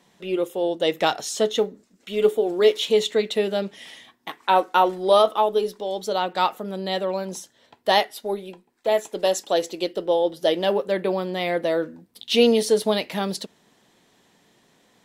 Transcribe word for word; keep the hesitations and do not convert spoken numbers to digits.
beautiful. They've got such a beautiful, rich history to them. I, I love all these bulbs that I've got from the Netherlands. That's where you, that's the best place to get the bulbs. They know what they're doing there. They're geniuses when it comes to